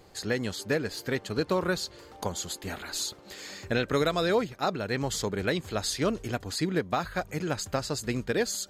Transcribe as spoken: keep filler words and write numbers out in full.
isleños del Estrecho de Torres con sus tierras. En el programa de hoy hablaremos sobre la inflación y la posible baja en las tasas de interés